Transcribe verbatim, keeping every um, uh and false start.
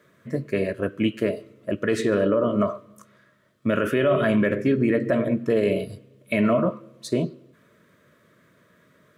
que replique el precio del oro, no. Me refiero a invertir directamente en oro, ¿sí?